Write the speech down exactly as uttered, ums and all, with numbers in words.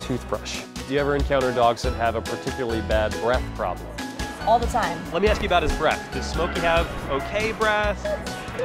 toothbrush. Do you ever encounter dogs that have a particularly bad breath problem? All the time. Let me ask you about his breath. Does Smokey have okay breath?